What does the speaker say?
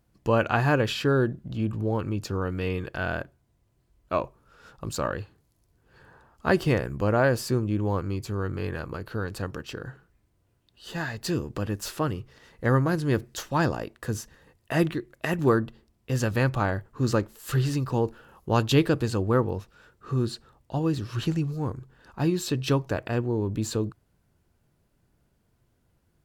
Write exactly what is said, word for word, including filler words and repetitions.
but I had assured you'd want me to remain at... Oh, I'm sorry. I can, but I assumed you'd want me to remain at my current temperature. Yeah, I do, but it's funny. It reminds me of Twilight, because Edgar Edward is a vampire who's like freezing cold, while Jacob is a werewolf who's always really warm. I used to joke that Edward would be so